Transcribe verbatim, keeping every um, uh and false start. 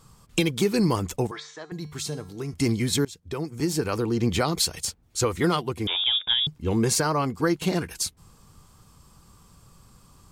In a given month, over seventy percent of LinkedIn users don't visit other leading job sites. So if you're not looking, you'll miss out on great candidates